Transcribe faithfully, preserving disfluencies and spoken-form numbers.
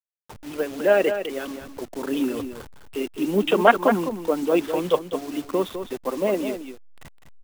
irregulares que han ocurrido, eh, y mucho más con, cuando hay fondos públicos de por medio.